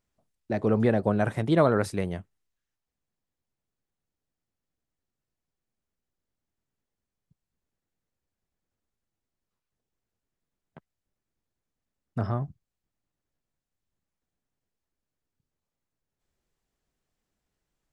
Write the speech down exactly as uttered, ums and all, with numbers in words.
La colombiana con la argentina o con la brasileña. Ajá.